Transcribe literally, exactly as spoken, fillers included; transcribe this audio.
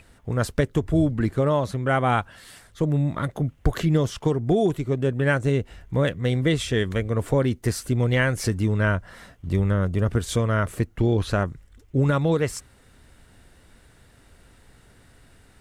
un aspetto pubblico, no? Sembrava insomma un, anche un pochino scorbutico, determinate, ma invece vengono fuori testimonianze di una, di una, di una persona affettuosa, un amore